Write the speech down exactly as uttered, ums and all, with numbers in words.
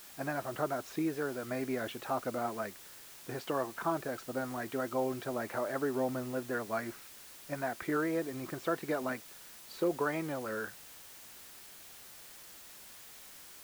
And then if I'm talking about Caesar, then maybe I should talk about, like, the historical context, but then, like, do I go into, like, how every Roman lived their life in that period? And you can start to get, like, so granular